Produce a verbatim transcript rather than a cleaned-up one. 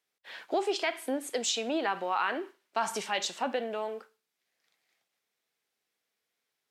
Ruf ich letztens im Chemielabor an, war es die falsche Verbindung.